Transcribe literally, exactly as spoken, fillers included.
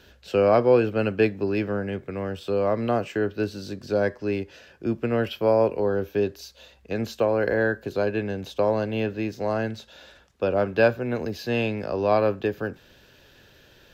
So I've always been a big believer in Uponor, so I'm not sure if this is exactly Uponor's fault or if it's installer error, because I didn't install any of these lines, but I'm definitely seeing a lot of different